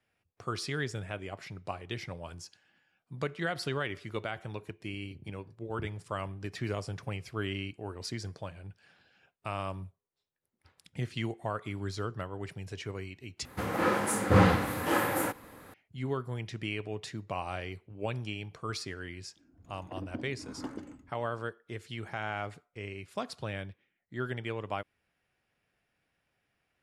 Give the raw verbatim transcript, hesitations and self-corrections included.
per series and had the option to buy additional ones. But you're absolutely right. If you go back and look at the, you know, wording from the two thousand twenty-three Oriole season plan, um, if you are a reserve member, which means that you have a, a t- you are going to be able to buy one game per series um, on that basis. However, if you have a flex plan, you're going to be able to buy